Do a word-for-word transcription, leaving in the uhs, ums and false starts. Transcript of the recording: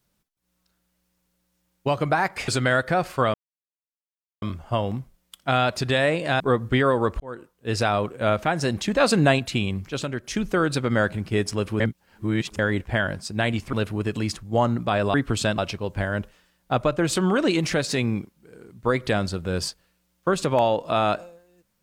Welcome back. This is America from home. Uh, today, uh, a Bureau report is out. Uh, finds that in two thousand nineteen, just under two-thirds of American kids lived with married parents. ninety-three lived with at least one biological, three percent biological parent. Uh, but there's some really interesting breakdowns of this. First of all, uh,